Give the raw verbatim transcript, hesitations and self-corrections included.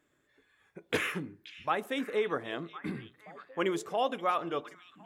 By faith, Abraham, when he was called to go out into a